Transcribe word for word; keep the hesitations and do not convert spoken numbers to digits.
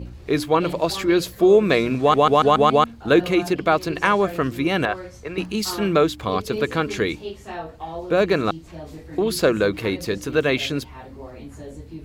is one of Austria's four main wineries, located about an hour from Vienna in the easternmost part of the country. Burgenland, also located to the nation's